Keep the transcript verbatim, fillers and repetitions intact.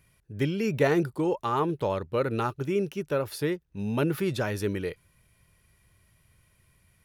دلی gang کو عام طور پر ناقدین کی طرف سے منفی جائزے ملے۔